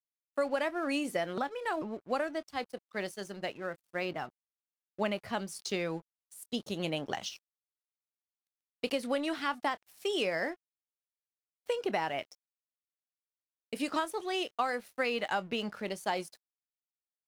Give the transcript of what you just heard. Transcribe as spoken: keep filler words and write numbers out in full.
for whatever reason, let me know, what are the types of criticism that you're afraid of when it comes to speaking in English? Because when you have that fear, think about it. If you constantly are afraid of being criticized